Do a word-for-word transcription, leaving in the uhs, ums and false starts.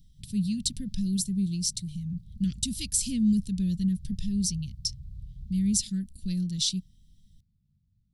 for you to propose the release to him, not to fix him with the burthen of proposing it. Mary's heart quailed as she